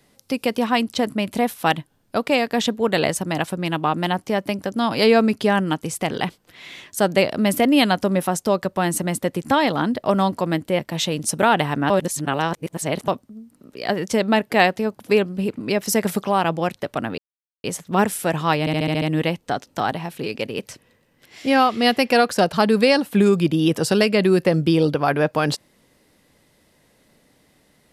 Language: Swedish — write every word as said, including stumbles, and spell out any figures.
tycker att jag har inte känt mig träffad. Okej, okay, jag kanske borde läsa mera för mina barn, men att jag tänkte att no, jag gör mycket annat istället. Så att det, men sen igen att om jag fast åker på en semester till Thailand och någon kommenterar kanske inte så bra det här med att jag märker att jag, vill, jag försöker förklara bort det på något vis. Varför har jag, jag, jag nu rätt att ta det här flyget dit? Ja, men jag tänker också att har du väl flugit dit och så lägger du ut en bild var du är på en